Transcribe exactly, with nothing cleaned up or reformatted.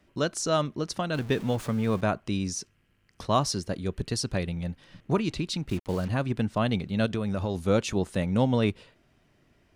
Let's um let's find out a bit more from you about these classes that you're participating in. What are you teaching people, and how have you been finding it? You know, doing the whole virtual thing. Normally,